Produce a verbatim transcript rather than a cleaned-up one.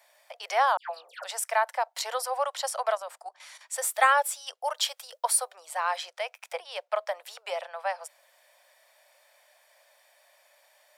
Ideální, protože zkrátka při rozhovoru přes obrazovku se ztrácí určitý osobní zážitek, který je pro ten výběr nového